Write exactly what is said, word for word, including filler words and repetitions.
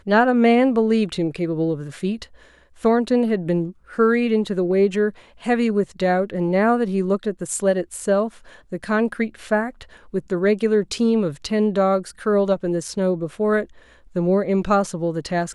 Not a man believed him capable of the feat. Thornton had been hurried into the wager, heavy with doubt, and now that he looked at the sled itself, the concrete fact, with the regular team of ten dogs curled up in the snow before it, the more impossible the task